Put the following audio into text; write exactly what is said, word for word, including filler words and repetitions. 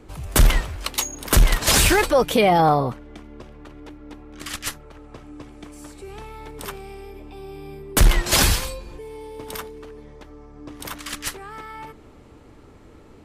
Triple kill!